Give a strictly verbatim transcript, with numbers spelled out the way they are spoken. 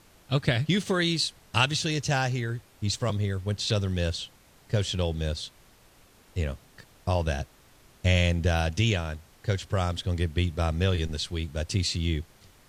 Okay. Hugh Freeze, obviously a tie here. He's from here, went to Southern Miss, coached at Ole Miss, you know, all that. And uh, Deion, Coach Prime's going to get beat by a million this week by T C U.